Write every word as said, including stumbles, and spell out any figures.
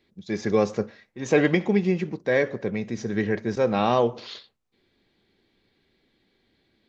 Não sei se você gosta. Ele serve bem comidinha de boteco também, tem cerveja artesanal.